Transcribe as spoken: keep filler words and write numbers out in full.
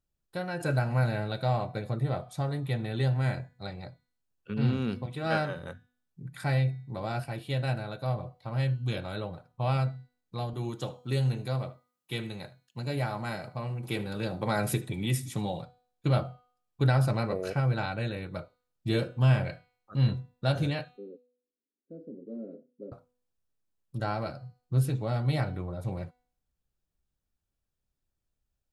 ก็น่าจะดังมากเลยนะแล้วก็เป็นคนที่แบบชอบเล่นเกมเนื้อเรื่องมากอะไรเงี้ยอือืมมผมคิดว่าอ่าอ่าอ่าใครแบบว่าใครเครียดได้นะแล้วก็แบบทำให้เบื่อน้อยลงอ่ะเพราะว่าเราดูจบเรื่องหนึ่งก็แบบเกมหนึ่งอ่ะมันก็ยาวมากเพราะมันเป็นเกมเนื้อเรื่องประมาณสิบถึงยี่สิบชั่วโมงอ่ะคือแบบคุณน้ำสามารถแบบโอ้ฆ่าเวลาได้เลยแบบเยอะมากอ่ะอืมแล้วทีเนี้ยถ้าสมมติว่าแบบดาบอะรู้สึกว่าไม่อยากดูแล้วถูกไหม